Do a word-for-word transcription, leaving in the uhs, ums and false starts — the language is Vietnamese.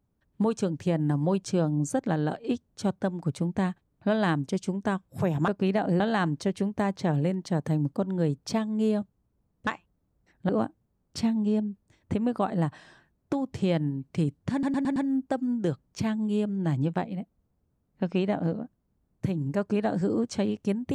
Môi trường thiền là môi trường rất là lợi ích cho tâm của chúng ta. Nó làm cho chúng ta khỏe mạnh, quý đạo, nó làm cho chúng ta trở lên trở thành một con người trang nghiêm. Lại nữa, trang nghiêm, thế mới gọi là tu thiền thì thân, thân, thân, thân tâm được trang nghiêm là như vậy đấy. Các quý đạo hữu, thỉnh các quý đạo hữu cho ý kiến tiếp.